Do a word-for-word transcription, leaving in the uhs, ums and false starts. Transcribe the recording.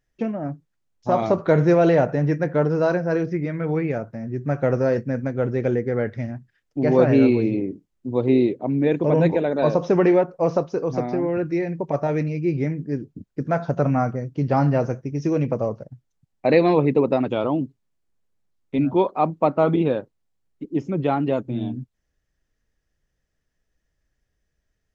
क्यों ना। सब हाँ। सब कर्जे वाले आते हैं, जितने कर्जदार हैं सारे उसी गेम में वही आते हैं, जितना कर्जा इतने इतने कर्जे का लेके बैठे हैं। कैसा वही आएगा कोई। वही अब मेरे को और पता है उनको, क्या लग रहा और है। सबसे बड़ी बात, और सबसे और सबसे हाँ। बड़ी बात ये है, इनको पता भी नहीं है कि गेम कितना खतरनाक है, कि जान जा सकती है, किसी को नहीं पता होता है। अरे मैं वही तो बताना चाह रहा हूँ। हाँ। इनको अब पता भी है कि इसमें जान जाते हैं। हम्म।